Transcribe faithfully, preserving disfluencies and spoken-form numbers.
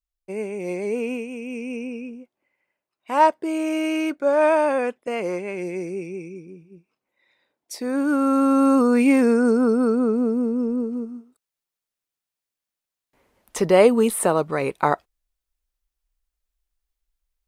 Happy birthday to you. Today we celebrate our